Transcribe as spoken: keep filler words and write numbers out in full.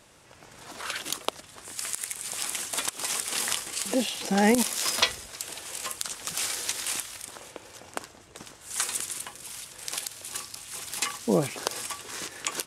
This thing what?